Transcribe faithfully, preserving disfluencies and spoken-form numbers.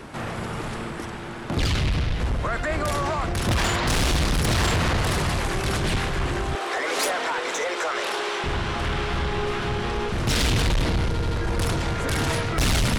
We're being overrun! Enemy care package incoming.